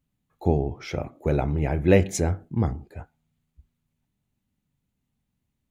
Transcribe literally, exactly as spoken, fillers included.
Co scha quell'amiaivlezza manca.